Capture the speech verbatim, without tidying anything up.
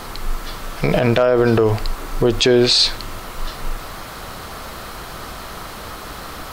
an entire window which is